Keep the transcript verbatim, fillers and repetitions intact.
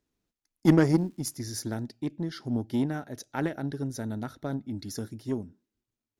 Immerhin ist dieses Land ethnisch homogener als alle anderen seiner Nachbarn in dieser Region.